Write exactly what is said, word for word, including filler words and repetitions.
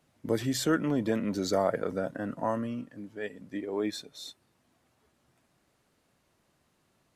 But he certainly didn't desire that an army invade the oasis.